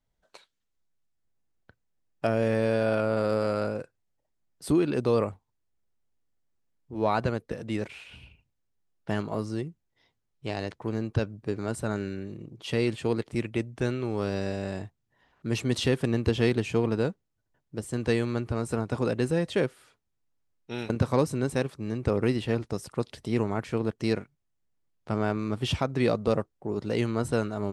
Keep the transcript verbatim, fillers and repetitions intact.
آه... سوء الإدارة وعدم التقدير. فاهم قصدي؟ يعني تكون انت ب- مثلا شايل شغل كتير جدا ومش متشاف ان انت شايل الشغل ده، بس انت يوم ما انت مثلا هتاخد اجازة هيتشاف. امم. انت خلاص الناس عرفت ان انت اوريدي شايل تاسكات كتير ومعاك شغل كتير، فما ما فيش حد بيقدرك، وتلاقيهم مثلا اما